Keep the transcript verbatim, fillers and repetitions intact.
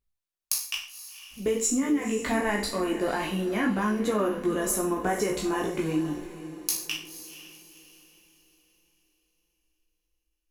Bech nyanya gi karat oidho ahinya bang' jood bura somo bajet mar dweni.